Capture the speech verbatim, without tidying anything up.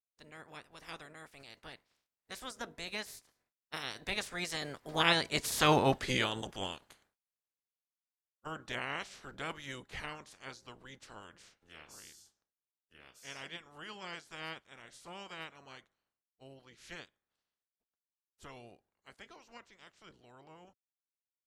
the ner- what, with how they're nerfing it, but this was the biggest, uh, biggest reason why it's so O P on LeBlanc. Her dash, her W, counts as the recharge yes. rate. Yes. And I didn't realize that, and I saw that, and I'm like, holy shit. So, I think I was watching, actually, Lorlo,